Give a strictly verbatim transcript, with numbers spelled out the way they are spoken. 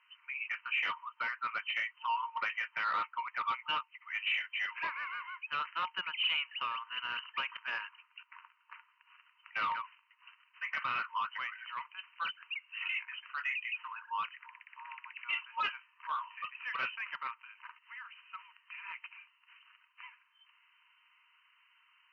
Me and the shoe was there than the chainsaw. When I get there, I'm going to unlock you and shoot you. No, something a chainsaw and a spike pad. No. Think about it logically. This person's scheme is pretty decently logical. Oh my god. It's what? Perfect. But think about this. We are so